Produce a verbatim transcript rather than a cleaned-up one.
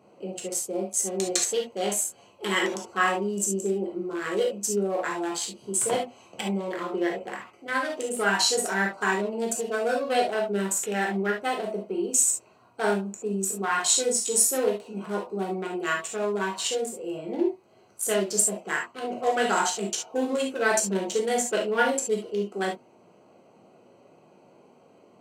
interested. So I'm going to take this and apply these using my Duo Eyelash Adhesive, and then I'll be right back. Now that these lashes are applied, I'm going to take a little bit of mascara and work that at the base of these lashes just so it can help blend my natural lashes in. So just like that. And oh my gosh, I totally forgot to mention this, but you want to take a blend